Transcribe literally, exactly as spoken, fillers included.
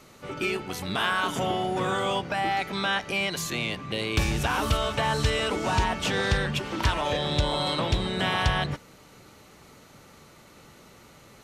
It was my whole world back in my innocent days. I love that little white church out on one oh nine.